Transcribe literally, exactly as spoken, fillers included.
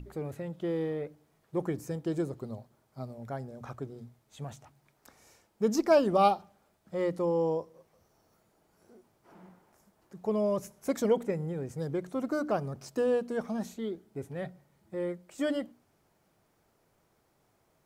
その線形独立線形従属のあの概念を確認しました。で次回は、えー、とこのセクション ろくてんに のですねベクトル空間の規定という話ですね。えー、非常に